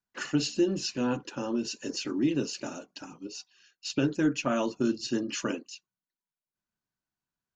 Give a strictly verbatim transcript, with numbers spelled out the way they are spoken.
Kristen Scott Thomas and Serena Scott Thomas spent their childhoods in Trent.